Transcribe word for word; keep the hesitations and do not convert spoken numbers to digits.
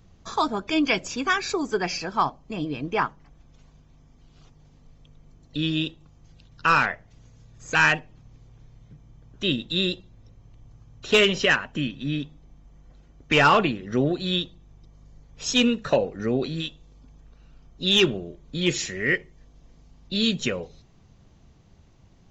后头跟着其他数字的时候念原调。一、二、三。第一，天下第一，表里如一，心口如一。一五一十，一九。